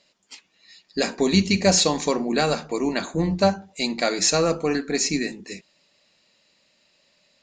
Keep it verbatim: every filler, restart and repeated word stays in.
Las políticas son formuladas por una junta encabezada por el presidente.